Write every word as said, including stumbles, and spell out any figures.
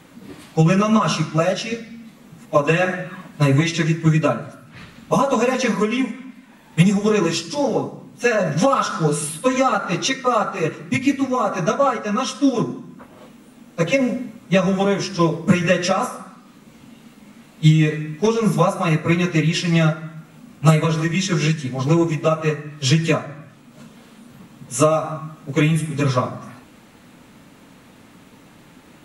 коли на наші плечі впаде найвища відповідальність. Багато гарячих голів мені говорили, що це важко стояти, чекати, пікетувати, давайте на штурм. Таким я говорив, що прийде час, і кожен з вас має прийняти рішення найважливіше в житті, можливо, віддати життя за українську державу.